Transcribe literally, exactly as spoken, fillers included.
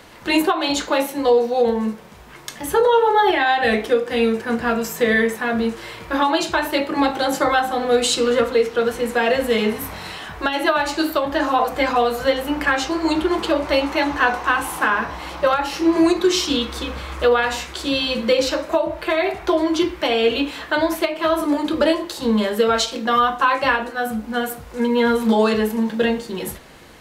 Principalmente com esse novo... essa nova Mayara que eu tenho tentado ser, sabe? Eu realmente passei por uma transformação no meu estilo, já falei isso pra vocês várias vezes. Mas eu acho que os tons terro terrosos, eles encaixam muito no que eu tenho tentado passar. Eu acho muito chique, eu acho que deixa qualquer tom de pele, a não ser aquelas muito branquinhas. Eu acho que ele dá uma apagada nas, nas meninas loiras muito branquinhas.